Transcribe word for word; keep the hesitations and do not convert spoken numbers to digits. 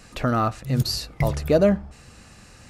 turn off imps altogether.